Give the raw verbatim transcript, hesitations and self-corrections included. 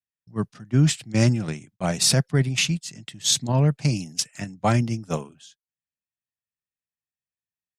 were produced manually by separating sheets into smaller panes and binding those.